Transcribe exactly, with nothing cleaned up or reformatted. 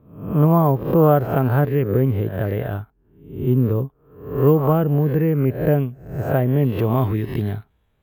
ᱱᱚᱣᱟ ᱚᱠᱛᱚ ᱟᱨ ᱥᱟᱸᱜᱷᱟᱨ ᱨᱮ ᱵᱟᱹᱧ ᱦᱮᱡ ᱫᱟᱲᱮᱭᱟᱜᱼᱟ᱾ ᱤᱧ ᱫᱚ ᱨᱳᱵᱵᱟᱨ ᱢᱩᱫᱽᱨᱮ ᱢᱤᱫᱴᱟᱝ ᱮᱥᱟᱭᱢᱮᱱᱴ ᱡᱚᱢᱟ ᱦᱩᱭᱩᱜ ᱛᱤᱧᱟ᱾